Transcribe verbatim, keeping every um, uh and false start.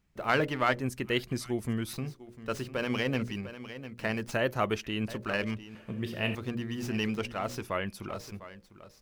mit aller Gewalt ins Gedächtnis rufen müssen, dass ich bei einem Rennen bin, keine Zeit habe stehen zu bleiben und mich einfach in die Wiese neben der Straße fallen zu lassen.